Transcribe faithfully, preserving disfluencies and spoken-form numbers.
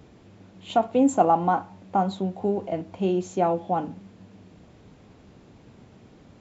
Shaffiq Selamat Tan Soo Khoon and Tay Seow Huah